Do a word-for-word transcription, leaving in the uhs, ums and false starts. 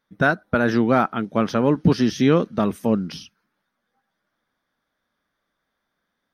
per a jugar en qualsevol posició del fons.